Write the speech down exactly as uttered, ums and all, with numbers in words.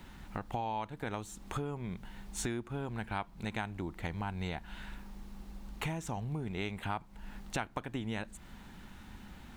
พอถ้าเกิดเราเพิ่มซื้อเพิ่มนะครับในการดูดไขมันเนี่ยแค่ สองหมื่น เองครับจากปกติเนี่ย